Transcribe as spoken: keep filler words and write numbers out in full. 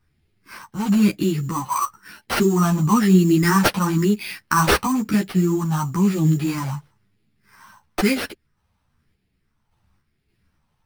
On je ich Boh, sú len Božími nástrojmi a spolupracujú na Božom diele. Cez